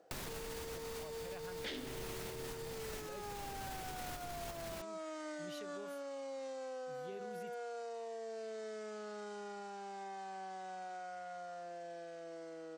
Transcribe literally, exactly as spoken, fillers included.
خاطر همین میشه گفت یه روزی